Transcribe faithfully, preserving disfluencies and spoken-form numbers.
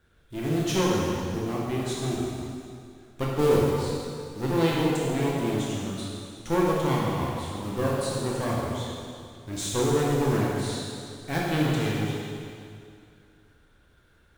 Even the children would not be excluded. But boys, little able to wield the instruments, tore the tomahawks from the belts of their fathers, and stole into the ranks, at dinner tables,